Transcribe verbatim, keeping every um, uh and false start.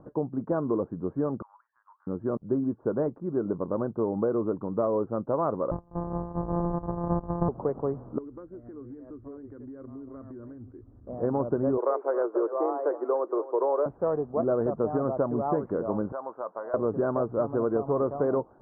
complicando la situación, como dice a continuación David Sadecki del Departamento de Bomberos del Condado de Santa Bárbara. Lo que pasa es que los vientos pueden cambiar muy rápidamente. Hemos tenido ráfagas de ochenta kilómetros por hora y la vegetación está muy seca. Comenzamos a apagar las llamas hace varias horas, pero